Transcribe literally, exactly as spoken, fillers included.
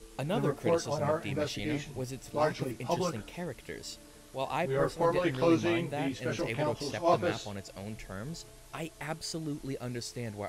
Another criticism of Die Maschine was its lack of interesting characters. While I personally didn't really mind that and was able to accept the map on its own terms, I absolutely understand why